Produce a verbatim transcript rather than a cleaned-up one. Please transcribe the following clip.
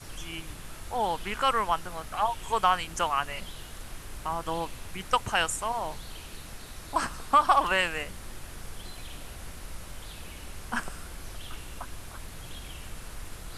이, 어, 밀가루를 만든 건, 아, 그거 나는 인정 안 해. 아, 너 밀떡파였어? 왜, 왜?